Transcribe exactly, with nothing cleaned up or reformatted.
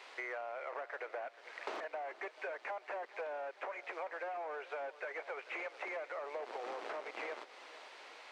Uh, a record of that. And uh, good uh, contact uh, twenty-two hundred hours, uh, I guess that was G M T or local, or probably G M T.